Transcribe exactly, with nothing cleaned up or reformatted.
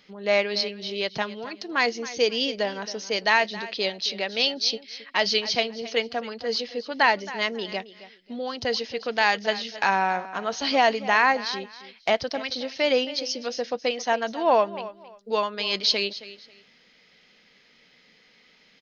mulher hoje em dia está muito mais inserida na sociedade do que antigamente, a gente ainda enfrenta muitas dificuldades, né, amiga? Muitas dificuldades. A, a, a nossa realidade é totalmente diferente se você for pensar na do homem. O homem, ele chega em